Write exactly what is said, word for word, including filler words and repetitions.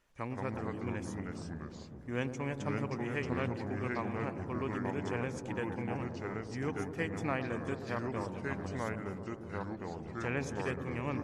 병사들로 입문했습니다. 유엔 총회 참석을 위해 이날 미국을 방문한 볼로디미르 젤렌스키 대통령은 뉴욕 스테이튼 아일랜드 대학병원을 방문했습니다. 젤렌스키 대통령은